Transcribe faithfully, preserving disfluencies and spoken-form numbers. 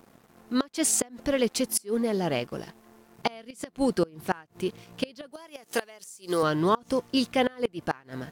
Ma c'è sempre l'eccezione alla regola. È risaputo, infatti, che i giaguari attraversino a nuoto il canale di Panama